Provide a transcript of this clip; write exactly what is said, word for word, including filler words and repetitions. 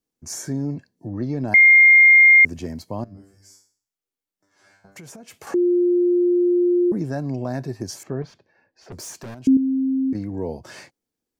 soon reunite with the James Bond movies. After such pr- he then landed his first substantial role.